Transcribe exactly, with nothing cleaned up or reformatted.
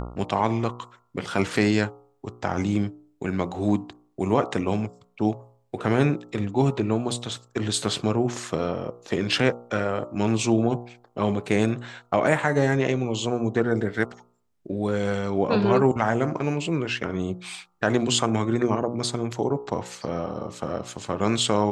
متعلق بالخلفية والتعليم والمجهود والوقت اللي هم حطوه، وكمان الجهد اللي هم استس- اللي استثمروه في في إنشاء آه، منظومة أو مكان أو أي حاجة، يعني أي منظمة مدرة للربح و- وأبهروا مهم. العالم. أنا ما أظنش يعني. يعني بص على المهاجرين العرب مثلا في أوروبا، في في في فرنسا